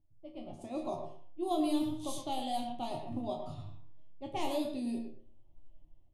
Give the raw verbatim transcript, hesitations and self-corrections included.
tekemässä joko juomia, cocktailleja tai ruokaa. Ja tää löytyy